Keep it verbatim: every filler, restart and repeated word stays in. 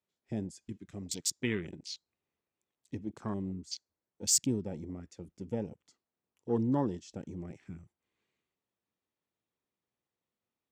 Hence, it becomes experience. It becomes a skill that you might have developed or knowledge that you might have.